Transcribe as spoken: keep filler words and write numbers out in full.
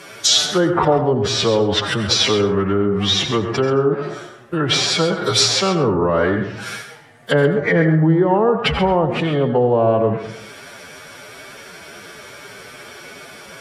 they call themselves conservatives, but they're, they're center-right. And, and we are talking about a lot of